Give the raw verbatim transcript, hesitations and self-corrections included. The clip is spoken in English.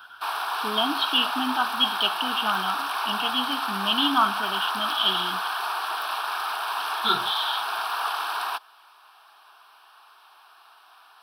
Lens treatment of the detective genre introduces many non-traditional elements.